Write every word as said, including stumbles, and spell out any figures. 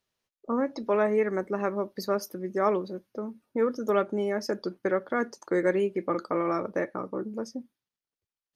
Ometi pole hirm, et läheb hoopis vastupidi, alusetu. Juurde tuleb nii asjatut bürokraatiat kui ka riigipalgal olevaid erakondlasi.